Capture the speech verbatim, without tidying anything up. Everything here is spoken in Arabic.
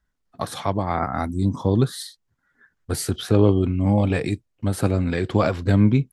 اصحاب ع- عاديين خالص. بس بسبب ان هو لقيت مثلا لقيت واقف جنبي،